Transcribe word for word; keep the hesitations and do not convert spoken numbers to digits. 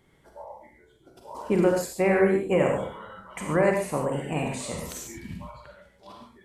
He looks very ill, dreadfully anxious.